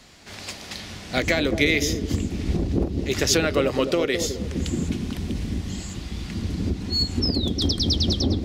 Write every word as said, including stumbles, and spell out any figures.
Acá lo que es esta zona con los motores.